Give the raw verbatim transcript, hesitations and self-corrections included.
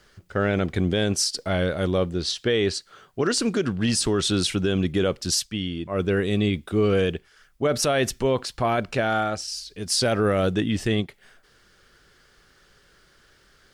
Corinne, I'm convinced. I, I love this space. What are some good resources for them to get up to speed? Are there any good websites, books, podcasts, et cetera, that you think